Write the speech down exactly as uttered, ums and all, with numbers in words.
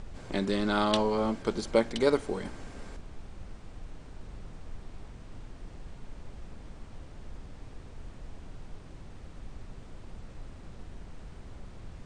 and then I'll uh, put this back together for you.